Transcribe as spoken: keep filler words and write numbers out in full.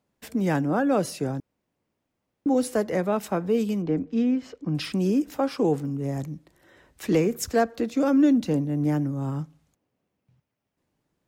elften Januar losjagen. Muss das ever verwegen dem Eis und Schnee verschoben werden. Vielleicht klappt es ja am neunzehnten Januar.